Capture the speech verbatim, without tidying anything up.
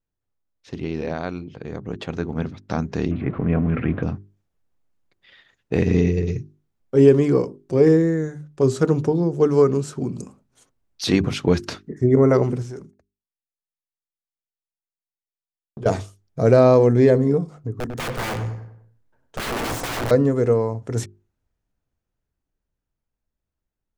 Sería ideal eh, aprovechar de comer bastante y que comida muy rica. Eh, Oye, amigo, ¿puedes pausar un poco? Vuelvo en un segundo. sí, por supuesto. Y seguimos la conversación. Ya, ahora volví, amigo. Disculpa el baño, pero, pero sí.